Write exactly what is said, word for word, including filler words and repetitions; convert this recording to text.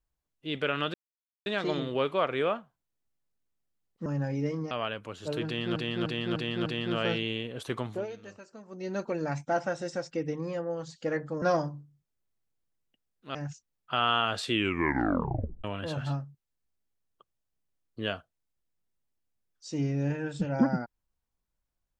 Y pero no tenía como un Sí, hueco arriba. muy navideña. Ah, vale, pues estoy teniendo, teniendo, teniendo, teniendo, teniendo ahí. Estoy Creo que te confundiendo. estás confundiendo con las tazas esas que teníamos, que eran como... No. Ah, es- ah, sí, con esas. Ajá. Ya. Sí, eso será...